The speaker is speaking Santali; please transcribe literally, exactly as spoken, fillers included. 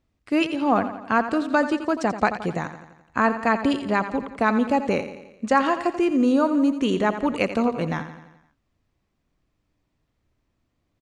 ᱠᱟᱹᱡ ᱦᱚᱲ ᱟᱛᱚᱥᱵᱟᱡᱤ ᱠᱚ ᱪᱟᱯᱟᱫ ᱠᱮᱫᱟ ᱟᱨ ᱠᱟᱹᱴᱤᱡ ᱨᱟᱹᱯᱩᱫ ᱠᱟᱹᱢᱤ ᱠᱟᱛᱮ ᱡᱟᱦᱟᱸ ᱠᱷᱟᱹᱛᱤᱨ ᱱᱤᱭᱚᱢ ᱱᱤᱛᱤ ᱨᱟᱹᱯᱩᱫ ᱮᱛᱚᱦᱚᱵ ᱮᱱᱟ᱾